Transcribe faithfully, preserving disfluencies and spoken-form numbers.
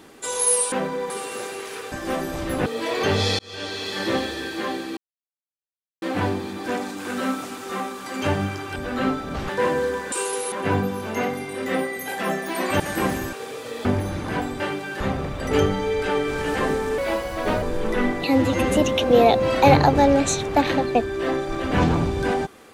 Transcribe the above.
كانت كتير كبيرة، أنا أول ما شفتها خفت.